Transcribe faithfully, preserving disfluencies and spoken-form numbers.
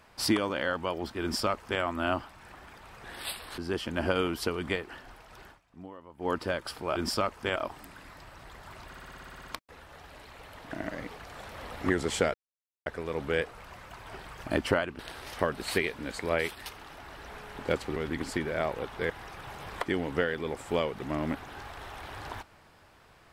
See all the air bubbles getting sucked down now. Position the hose so we get more of a vortex flow and sucked down. Alright, here's a shot back a little bit. I try to, it's hard to see it in this light, but that's what you can see the outlet there. Dealing with very little flow at the moment.